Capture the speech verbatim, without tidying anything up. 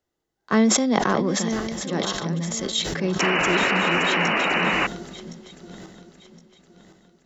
I understand that artworks are judged on message, creativity, contribution, and expression.